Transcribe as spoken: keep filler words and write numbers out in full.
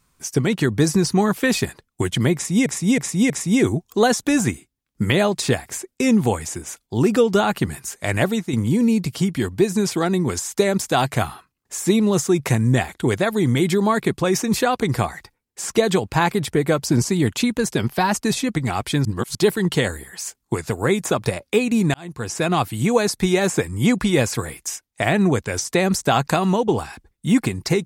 is to make your business more efficient, which makes you, you, you, you less busy. Mail checks, invoices, legal documents, and everything you need to keep your business running with Stamps dot com. Seamlessly connect with every major marketplace and shopping cart. Schedule package pickups and see your cheapest and fastest shipping options from different carriers, with rates up to eighty-nine percent off U S P S and U P S rates. And with the Stamps dot com mobile app, you can take